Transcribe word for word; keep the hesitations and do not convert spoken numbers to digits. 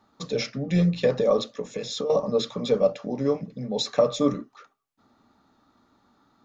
Nach der Studien kehrte er als Professor an das Konservatorium in Moskau zurück.